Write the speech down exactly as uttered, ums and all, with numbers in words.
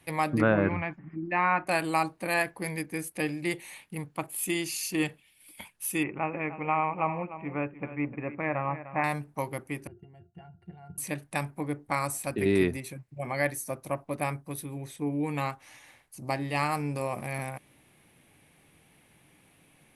ma dico Vero. l'una è sbagliata e l'altra è, quindi te stai lì, impazzisci. Sì, la, eh, la, la multipla è terribile, poi erano a tempo, capito? Ti mette anche l'ansia, il tempo che passa, te che E dici, "Beh, magari sto troppo tempo su, su una, sbagliando. eh,